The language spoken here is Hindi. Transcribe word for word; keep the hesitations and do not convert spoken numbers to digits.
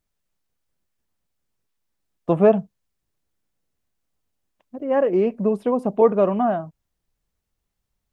तो फिर अरे यार एक दूसरे को सपोर्ट करो ना।